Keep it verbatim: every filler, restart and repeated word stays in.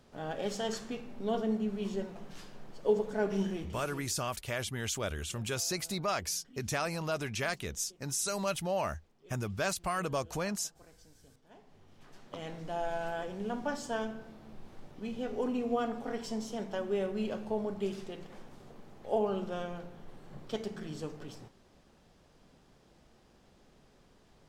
Uh, as I speak, Northern Division overcrowding rate. Buttery soft cashmere sweaters from just sixty bucks, Italian leather jackets, and so much more. And the best part about Quince? And uh, in Lambasa, we have only one correction center where we accommodated all the categories of prisoners.